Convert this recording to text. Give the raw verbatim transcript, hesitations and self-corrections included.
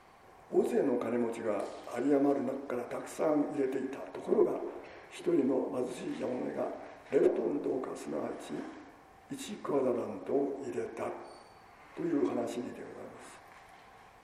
大勢の金持ちが有り余る中からたくさん入れていた。ところが一人の貧しいやもめがゼロトンどうか、すなわちいちクワダラントを入れたという話にでございます。